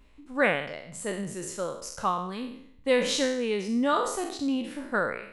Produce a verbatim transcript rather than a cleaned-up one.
"Granted," said Missus Phillips calmly. "There surely is no such need for hurry.